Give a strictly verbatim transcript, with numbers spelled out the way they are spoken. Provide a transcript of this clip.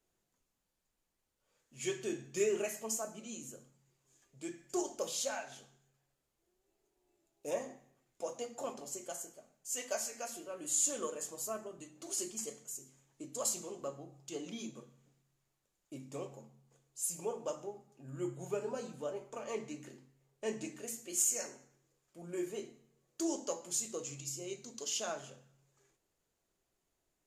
Je te déresponsabilise de toute charge hein, portée contre C K C K. C K C K sera le seul responsable de tout ce qui s'est passé. Et toi, Simon Gbagbo, tu es libre. Et donc, Simon Gbagbo, le gouvernement ivoirien prend un décret, un décret spécial pour lever toute poursuite judiciaire et toute charge